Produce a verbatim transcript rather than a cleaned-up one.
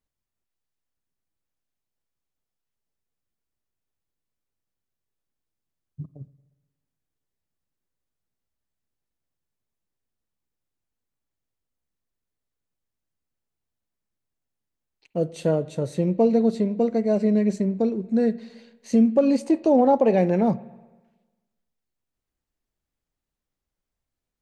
अच्छा अच्छा, सिंपल देखो, सिंपल का क्या सीन है कि सिंपल उतने सिंपलिस्टिक तो होना पड़ेगा इन्हें ना।